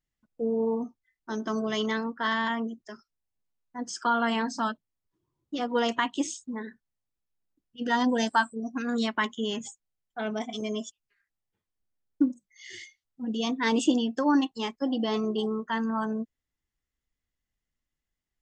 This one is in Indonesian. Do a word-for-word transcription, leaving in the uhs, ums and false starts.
Aku nonton gulai nangka gitu. Nanti kalau yang sot, ya gulai pakis. Nah, dibilangnya gulai paku. Hmm, ya pakis. Kalau bahasa Indonesia. Kemudian, nah di sini tuh uniknya tuh dibandingkan lontong